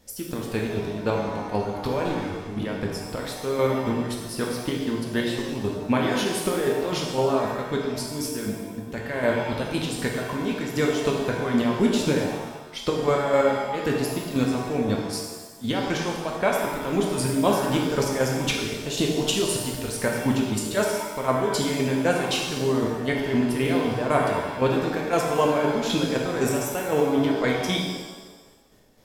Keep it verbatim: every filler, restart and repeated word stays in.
Потому что я видел, ты недавно попал в актуалию в Яндексе, так что думаю, что все успехи у тебя еще будут. Моя же история тоже была в какой-то смысле такая утопическая, как у Ника, сделать что-то такое необычное, чтобы это действительно запомнилось. Я пришел в подкасты, потому что занимался дикторской озвучкой, точнее учился дикторской озвучке. И сейчас по работе я иногда зачитываю некоторые материалы для радио. Вот это как раз была моя душа, которая заставила меня пойти